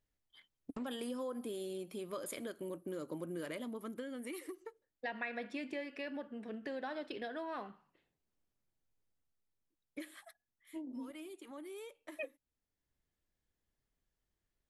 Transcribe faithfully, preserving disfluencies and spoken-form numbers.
Nếu mà ly hôn thì thì vợ sẽ được một nửa của một nửa, đấy là một phần tư còn gì. Là mày mà chia chơi cái một phần tư đó cho chị nữa đúng không? Mỗi đi, chị mỗi đi.